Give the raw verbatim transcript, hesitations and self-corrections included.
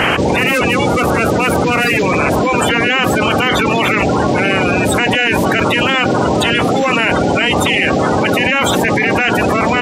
деревни Уховска Спасского района. С помощью авиации мы также можем, исходя из координат телефона, найти потерявшихся, передать информацию.